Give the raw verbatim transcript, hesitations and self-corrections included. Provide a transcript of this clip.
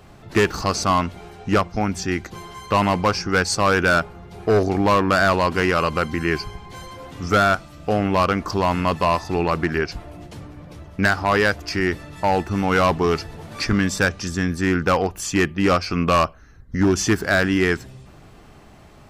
Detxasan, Yaponçik, Danabaş və s. oğrularla əlaqə yarada bilir və onların klanına daxil ola bilir. Nəhayət ki, altı noyabr iki min səkkizinci ildə otuz yeddi yaşında Yusif Əliyev